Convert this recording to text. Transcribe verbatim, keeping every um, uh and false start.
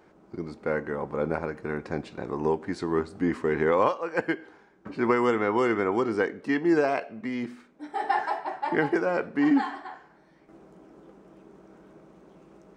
Look at this bad girl, but I know how to get her attention. I have a little piece of roast beef right here. Oh, look at it. She's, wait, wait a minute, wait a minute. What is that? Give me that beef. Give me that beef.